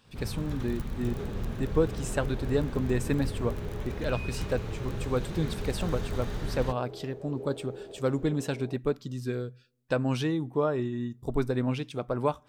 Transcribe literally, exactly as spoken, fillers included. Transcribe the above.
Des, des, des potes qui servent de T D M comme des S M S, tu vois. Et alors que si tu, tu vois toutes les notifications, bah, tu vas plus savoir à qui répondre ou quoi. Tu vas, tu vas louper le message de tes potes qui disent euh, t'as mangé ou quoi et ils te proposent d'aller manger, tu vas pas le voir.